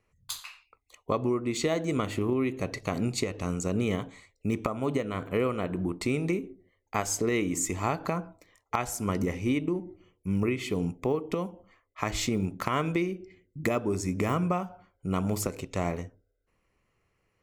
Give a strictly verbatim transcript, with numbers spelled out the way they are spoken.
Waburudishaji mashuhuri katika nchi ya Tanzania ni pamoja na Leonard Butindi, Asley Isihaka, Asma Jahidu, Mrisho Mpoto, Hashim Kambi, Gabo Zigamba na Musa Kitale.